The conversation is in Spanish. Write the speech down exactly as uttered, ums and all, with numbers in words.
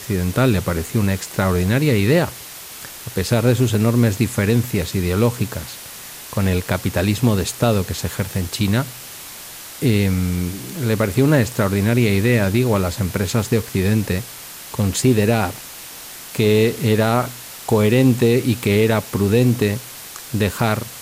occidental le pareció una extraordinaria idea, a pesar de sus enormes diferencias ideológicas con el capitalismo de Estado que se ejerce en China, eh, le pareció una extraordinaria idea, digo, a las empresas de Occidente considerar que era coherente y que era prudente dejar